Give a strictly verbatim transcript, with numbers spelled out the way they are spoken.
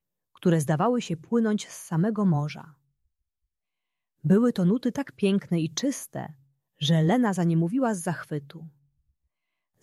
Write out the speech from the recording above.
które zdawały się płynąć z samego morza. Były to nuty tak piękne i czyste, że Lena zaniemówiła z zachwytu.